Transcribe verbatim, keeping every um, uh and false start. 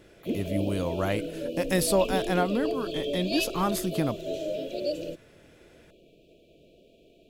if you will, right? And, and so, and, and I remember, and this honestly can